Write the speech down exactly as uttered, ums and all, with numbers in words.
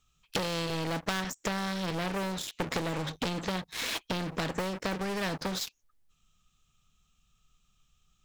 eh, la pasta, el arroz, porque el arroz entra en parte de carbohidratos,